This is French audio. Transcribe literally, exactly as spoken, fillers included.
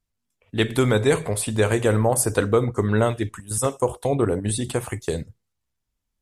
L'hebdomadaire considère également cet album comme l'un des plus importants de la musique africaine.